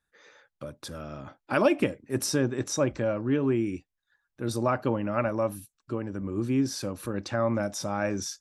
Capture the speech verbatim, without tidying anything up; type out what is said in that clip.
But uh, I like it. It's a, it's like a really, there's a lot going on. I love going to the movies. So for a town that size,